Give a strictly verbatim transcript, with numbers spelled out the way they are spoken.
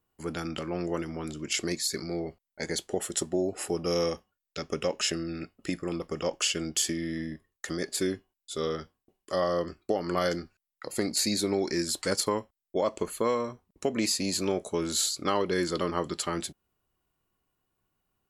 rather than the long running ones, which makes it more, I guess, profitable for the the production people on the production to commit to. So um bottom line, I think seasonal is better. What I prefer, probably seasonal, because nowadays I don't have the time to